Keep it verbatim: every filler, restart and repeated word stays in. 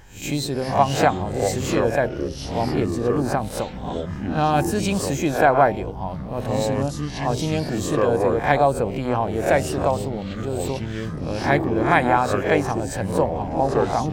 趋势跟方向哈，持续的在往贬值的路上走哈。那资金持续的在外流哈。那同时呢，好，今天股市的这个开高走低哈，也再次告诉我们，就是说，呃，台股的卖压是非常的沉重哈，包括港股。